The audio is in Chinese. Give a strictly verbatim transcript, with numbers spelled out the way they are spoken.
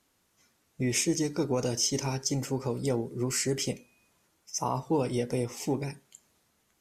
与世界各国的其他进出口业务如食品、杂货也被覆盖。